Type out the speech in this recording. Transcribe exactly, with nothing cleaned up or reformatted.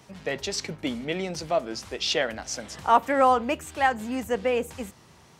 there just could be millions of others that share in that sentiment. After all, Mixcloud's user base is